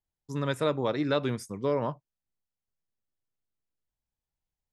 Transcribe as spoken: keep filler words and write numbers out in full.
Mesela bu var. İlla duymuşsundur. Doğru mu?